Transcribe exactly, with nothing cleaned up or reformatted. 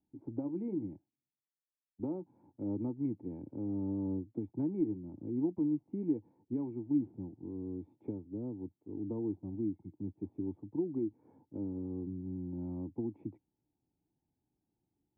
это давление, да, на Дмитрия, то есть намеренно. Его поместили, я уже выяснил сейчас, да, вот удалось нам выяснить вместе с его супругой, получить